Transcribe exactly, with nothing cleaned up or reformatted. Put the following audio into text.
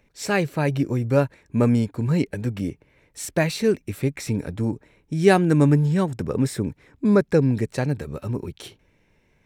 ꯁꯥꯏ-ꯐꯥꯏꯒꯤ ꯑꯣꯏꯕ ꯃꯃꯤ ꯀꯨꯝꯍꯩ ꯑꯗꯨꯒꯤ ꯁ꯭ꯄꯦꯁꯦꯜ ꯏꯐꯦꯛꯁꯤꯡ ꯑꯗꯨ ꯌꯥꯝꯅ ꯃꯃꯟ ꯌꯥꯎꯗꯕ ꯑꯃꯁꯨꯡ ꯃꯇꯝꯒ ꯆꯥꯟꯅꯗꯕ ꯑꯃ ꯑꯣꯏꯈꯤ꯫